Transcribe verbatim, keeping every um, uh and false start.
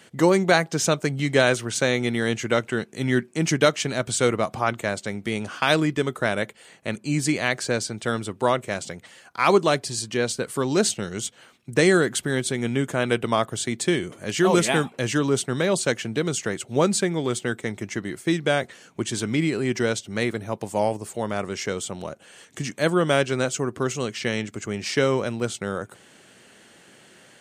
Going back to something you guys were saying in your introductor in your introduction episode about podcasting being highly democratic and easy access in terms of broadcasting, I would like to suggest that for listeners, they are experiencing a new kind of democracy too. As your oh, listener, yeah. as your listener mail section demonstrates, one single listener can contribute feedback, which is immediately addressed and may even help evolve the format of a show somewhat. Could you ever imagine that sort of personal exchange between show and listener